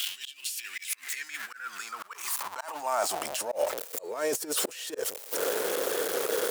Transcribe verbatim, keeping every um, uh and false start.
Original series from Emmy winner Lena Waithe. Battle lines will be drawn. Alliances will shift.